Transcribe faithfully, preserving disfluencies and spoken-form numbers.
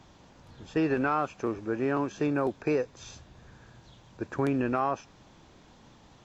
You see the nostrils, but you don't see no pits between the nostrils.